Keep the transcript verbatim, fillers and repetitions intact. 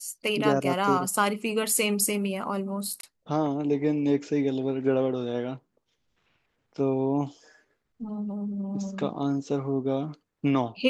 तेरह ग्यारह ग्यारह, तेरह। सारी फिगर सेम सेम ही है ऑलमोस्ट। हाँ लेकिन एक सही गड़बड़ गड़बड़ हो जाएगा। तो इसका आंसर होगा नौ।